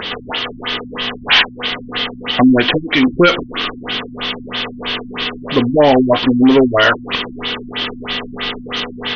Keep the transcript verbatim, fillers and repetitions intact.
I'm going to take and clip the ball off the middle wire.